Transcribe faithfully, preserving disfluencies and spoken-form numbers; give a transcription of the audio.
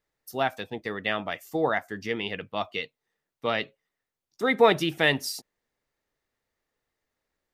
left. I think they were down by four after Jimmy hit a bucket. But three-point defense,